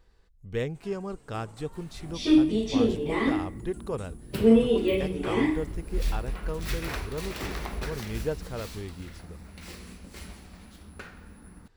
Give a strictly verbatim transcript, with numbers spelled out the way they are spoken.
ব্যাঙ্কে আমার কাজ যখন ছিল খালি পাসবইটা আপডেট করার, তখন এক কাউন্টার থেকে আরেক কাউন্টারে ঘোরানোতে আমার মেজাজ খারাপ হয়ে গিয়েছিল।